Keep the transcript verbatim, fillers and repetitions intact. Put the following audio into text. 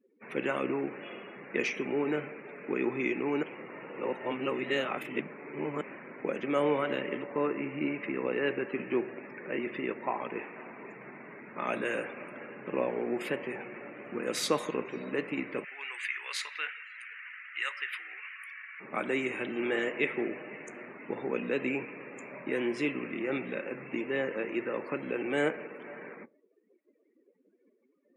فجعلوا يشتمونه ويهينونه وقملوا إلى عفلبه وأجمعوا على إلقائه في غيابة الجب أي في قعره على رعوفته، وهي الصخرة التي تكون في وسطه يقف عليها المائح، وهو الذي ينزل ليملأ الدلاء إذا قل الماء